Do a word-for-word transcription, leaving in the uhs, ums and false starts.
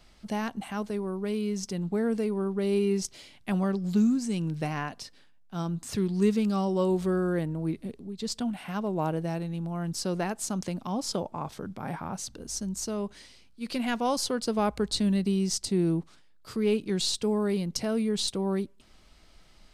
that and how they were raised and where they were raised, and we're losing that um, through living all over, and we we just don't have a lot of that anymore. And so that's something also offered by hospice. And so you can have all sorts of opportunities to create your story and tell your story